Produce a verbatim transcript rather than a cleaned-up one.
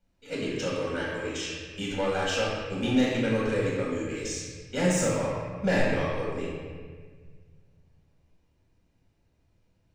Egyéb csatornákon is. Hitvallása, hogy mindenkiben ott rejlik a művész. Jelszava: merj alkotni.